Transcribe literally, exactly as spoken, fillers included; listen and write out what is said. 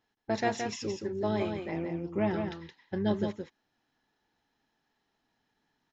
but as he saw them lying there on the ground, another